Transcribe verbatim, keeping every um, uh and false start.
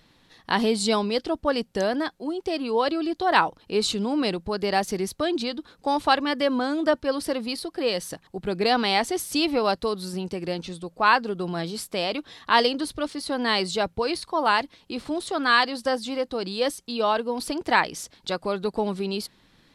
a região metropolitana, o interior e o litoral. Este número poderá ser expandido conforme a demanda pelo serviço cresça. O programa é acessível a todos os integrantes do quadro do magistério, além dos profissionais de apoio escolar e funcionários das diretorias e órgãos centrais. De acordo com o Vinícius